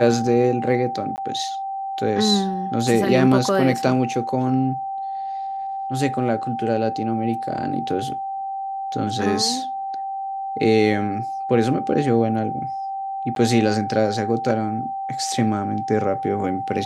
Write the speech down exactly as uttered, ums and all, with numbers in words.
del reggaetón, pues. Entonces, Mm, no se sé, y salió un además poco de conecta eso. mucho con, no sé, con la cultura latinoamericana y todo eso. Ah, Entonces, em, por eso me pareció buen álbum. Y pues sí, las entradas se agotaron extremadamente rápido, fue impresionante.